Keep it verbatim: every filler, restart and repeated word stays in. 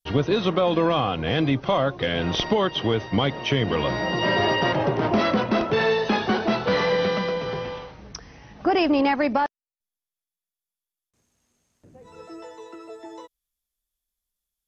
With Isabel Duran, Andy Park, and sports with Mike Chamberlain. Good evening, everybody.